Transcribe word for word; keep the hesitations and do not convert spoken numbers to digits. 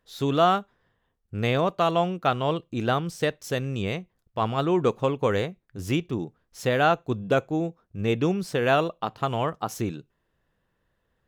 চোলা নেয়তালংকানল ইলাম set চেন্নীয়ে পামালুৰ দখল কৰে, যিটো চেৰা কুডাক্কো নেদুম চেৰাল আথানৰ আছিল।